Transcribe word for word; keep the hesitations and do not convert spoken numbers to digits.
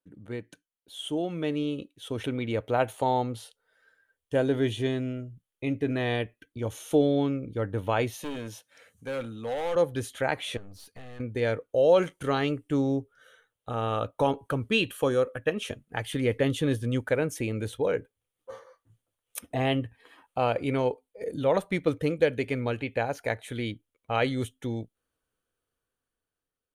with so many social media platforms, television, internet, your phone, your devices. There are a lot of distractions, and they are all trying to uh, com- compete for your attention. Actually, attention is the new currency in this world. And uh, you know, a lot of people think that they can multitask. Actually, I used to